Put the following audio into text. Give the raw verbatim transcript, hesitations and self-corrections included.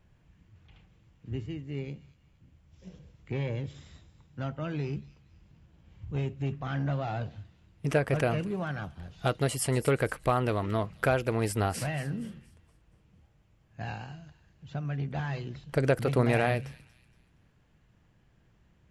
This is the case not only with the Pandavas. Итак, это относится не только к пандавам, но к каждому из нас. Когда кто-то умирает,